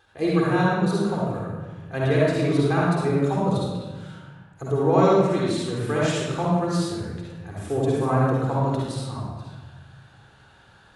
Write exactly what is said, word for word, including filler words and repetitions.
Abraham was a conqueror, and yet he was about to be a combatant, and the royal priest refreshed the conqueror's spirit and fortified the combatant's heart.